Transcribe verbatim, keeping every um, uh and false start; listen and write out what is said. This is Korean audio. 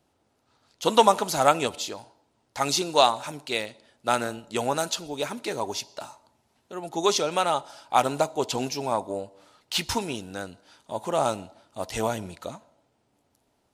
전도만큼 사랑이 없지요. 당신과 함께 나는 영원한 천국에 함께 가고 싶다. 여러분, 그것이 얼마나 아름답고 정중하고 기품이 있는 그러한 대화입니까?